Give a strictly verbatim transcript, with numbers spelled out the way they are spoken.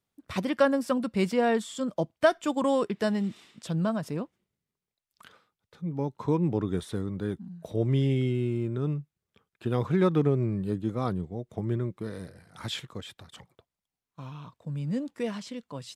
받을 가능성도 배제할 순 없다 쪽으로 일단은 전망하세요? 하여튼 뭐 그건 모르겠어요. 근데 음. 고민은 그냥 흘려들은 얘기가 아니고 고민은 꽤 하실 것이다 정도. 아, 고민은 꽤 하실 것이다.